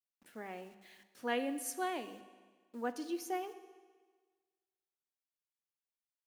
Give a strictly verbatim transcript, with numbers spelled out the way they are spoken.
Pray, play and sway. What did you say?